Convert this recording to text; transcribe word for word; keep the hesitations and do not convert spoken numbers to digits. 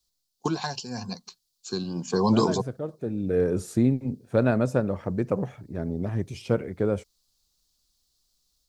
كل حاجه هتلاقيها هناك في ال... في ويندو اوف لما ذا. ذكرت ال- الصين، فانا مثلا لو حبيت اروح يعني ناحيه الشرق كده